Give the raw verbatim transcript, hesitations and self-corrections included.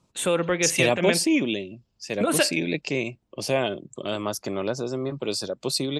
sobre porque ¿Será ciertamente... posible? ¿Será no, posible que, o sea, además que no las hacen bien, pero será posible